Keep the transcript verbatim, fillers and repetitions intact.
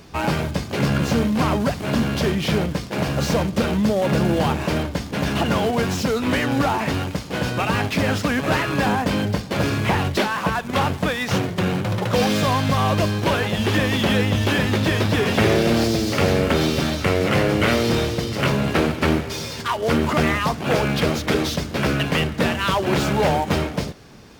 Consider my reputation something more than what I know it serves me right, but I can't sleep at night. Have to hide my face or go some other place. Yeah, yeah, yeah, yeah, yeah, yeah. I won't cry out for justice, admit that I was wrong.